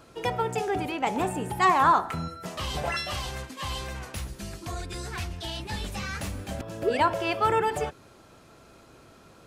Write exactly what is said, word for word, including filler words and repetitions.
핑크퐁 친구들을 만날 수 있어요. 이렇게 뽀로로 친